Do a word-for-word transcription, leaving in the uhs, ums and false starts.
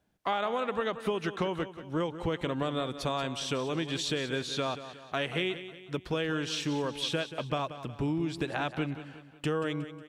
All right, I wanted to bring up Phil Jurkovec real quick, and I'm running out of time, so let me just say this. Uh, I hate the players who are upset about the boos that happen during